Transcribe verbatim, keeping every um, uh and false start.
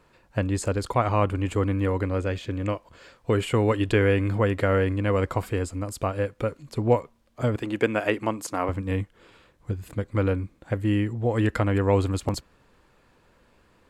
And you said it's quite hard when you join a new organisation. You're not always sure what you're doing, where you're going, you know where the coffee is, and that's about it. But so what, I think you've been there eight months now, haven't you, with Macmillan? Have you, what are your kind of your roles and responsibilities?